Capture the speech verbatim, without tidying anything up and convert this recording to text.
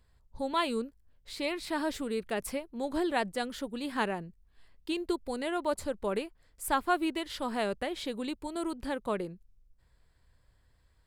হুমায়ুন শের শাহ সুরির কাছে মুঘল রাজ্যাংশগুলি হারান, কিন্তু পনেরো বছর পরে সাফাভিদের সহায়তায় সেগুলি পুনরুদ্ধার করেন।